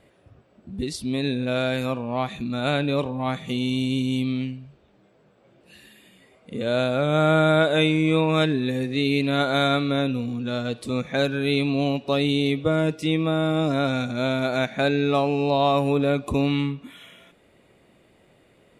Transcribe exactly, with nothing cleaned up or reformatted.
بسم الله الرحمن الرحيم يا أيها الذين آمنوا لا تحرموا طيبات ما أحل الله لكم